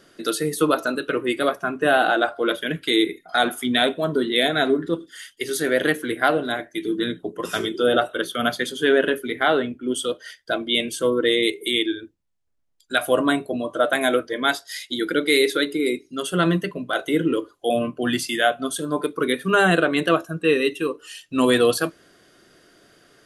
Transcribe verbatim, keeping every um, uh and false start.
Entonces eso bastante perjudica bastante a, a las poblaciones que al final cuando llegan adultos, eso se ve reflejado en la actitud y en el comportamiento de las personas, eso se ve reflejado incluso también sobre el, la forma en cómo tratan a los demás. Y yo creo que eso hay que no solamente compartirlo con publicidad, no sé, no que, porque es una herramienta bastante, de hecho, novedosa